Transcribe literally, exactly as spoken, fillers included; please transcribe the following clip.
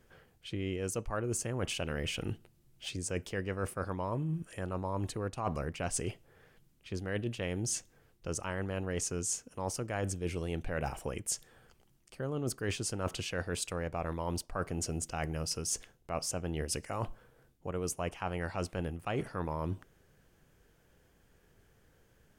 She is a part of the sandwich generation. She's a caregiver for her mom and a mom to her toddler, Jessie. She's married to James, does Ironman races, and also guides visually impaired athletes. Carolyn was gracious enough to share her story about her mom's Parkinson's diagnosis about seven years ago, what it was like having her husband invite her mom